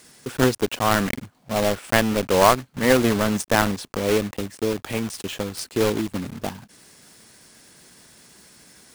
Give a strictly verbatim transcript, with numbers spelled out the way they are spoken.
prefers the charming, while our friend the dog merely runs down his prey and takes little pains to show skill even in that.